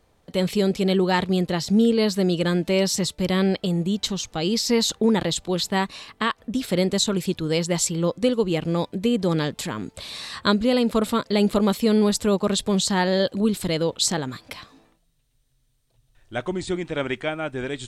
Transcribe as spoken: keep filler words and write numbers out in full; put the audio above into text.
La detención tiene lugar mientras miles de migrantes esperan en dichos países una respuesta a diferentes solicitudes de asilo del gobierno de Donald Trump. Amplía la, informa- la información nuestro corresponsal Wilfredo Salamanca. La Comisión Interamericana de Derechos